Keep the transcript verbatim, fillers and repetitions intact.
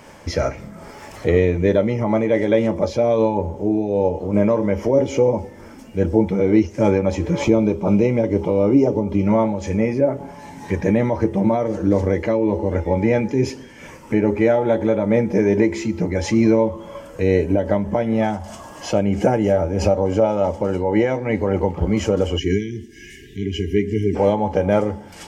Eh, de la misma manera que el año pasado hubo un enorme esfuerzo desde el punto de vista de una situación de pandemia que todavía continuamos en ella, que tenemos que tomar los recaudos correspondientes, pero que habla claramente del éxito que ha sido eh, la campaña sanitaria desarrollada por el gobierno y con el compromiso de la sociedad, y los efectos que podamos tener